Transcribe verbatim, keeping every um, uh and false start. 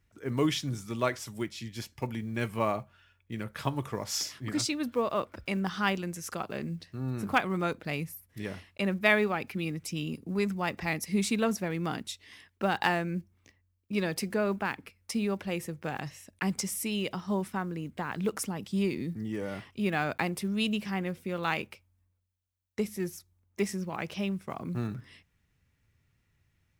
emotions the likes of which you just probably never, you know, come across. Because know? She was brought up in the Highlands of Scotland. Mm. It's quite a remote place. Yeah. In a very white community with white parents who she loves very much. But, um, you know, to go back to your place of birth and to see a whole family that looks like you. Yeah. You know, and to really kind of feel like this is this is what I came from. Mm.